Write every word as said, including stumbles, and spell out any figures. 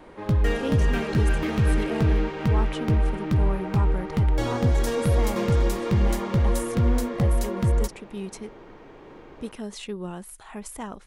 Kate noticed Quincy Ellen watching for the boy Robert had promised to send with the mail as soon as it was distributed, because she was herself